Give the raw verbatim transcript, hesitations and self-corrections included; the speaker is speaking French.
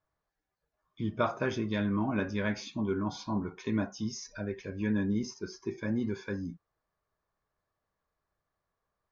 Il partage également la direction de l'ensemble Clématis avec la violoniste Stéphanie de Failly.